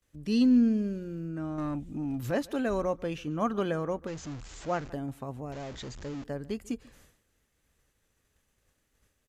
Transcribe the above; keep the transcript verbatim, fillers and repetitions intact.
Din vestul Europei și nordul Europei sunt foarte în favoarea acestei interdicții.